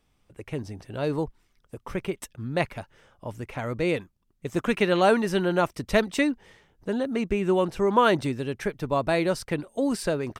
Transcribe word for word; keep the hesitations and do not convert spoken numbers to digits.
At the Kensington Oval, the cricket mecca of the Caribbean. If the cricket alone isn't enough to tempt you, then let me be the one to remind you that a trip to Barbados can also include